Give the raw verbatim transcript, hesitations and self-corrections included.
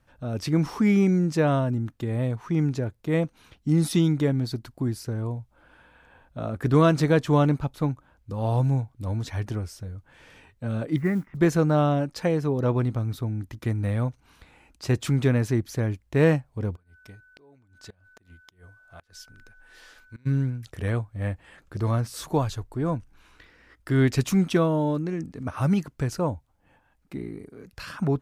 아, 지금 후임자님께, 후임자께 인수인계하면서 듣고 있어요. 아, 그동안 제가 좋아하는 팝송 너무 너무 잘 들었어요. 아, 이젠 집에서나 차에서 오라버니 방송 듣겠네요. 재충전해서 입사할 때 오라버니께 또 문자 드릴게요. 하셨습니다. 음, 그래요. 예, 그동안 수고하셨고요. 그 재충전을 마음이 급해서 다 못